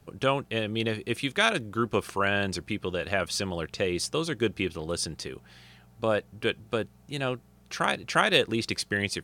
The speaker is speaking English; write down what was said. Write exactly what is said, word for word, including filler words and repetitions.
Don't, I mean, if, if you've got a group of friends or people that have similar tastes, those are good people to listen to. But, but, but you know, try, try to at least experience it